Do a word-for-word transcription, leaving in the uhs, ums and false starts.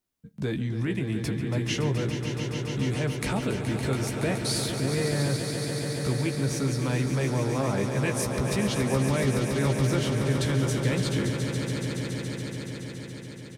that you really need to make sure that you have covered, because that's where the weaknesses may, may well lie, and that's potentially one way that the opposition can turn this against you.